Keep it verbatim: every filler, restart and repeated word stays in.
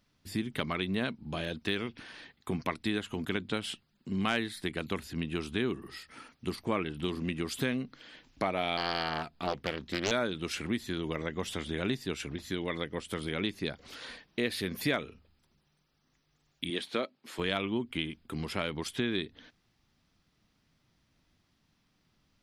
Es decir, que a Mariña vai a ter con partidas concretas máis de catorce millóns de euros, dos cuales dous millóns cen para a operatividade do Servicio do Guardacostas de Galicia. O Servicio do Guardacostas de Galicia é esencial. E esta foi algo que, como sabe vostede,